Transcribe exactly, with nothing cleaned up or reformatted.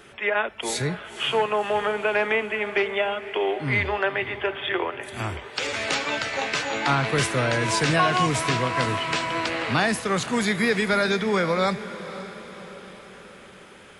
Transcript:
Teatro, sì? Sono momentaneamente impegnato mm. in una meditazione. Ah. ah, questo è il segnale acustico, ho capito. Maestro, scusi, qui è Viva Radio due, voleva...